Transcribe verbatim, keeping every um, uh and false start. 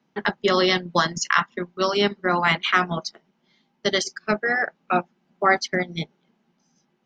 a billion once after William Rowan Hamilton, the discoverer of quaternions.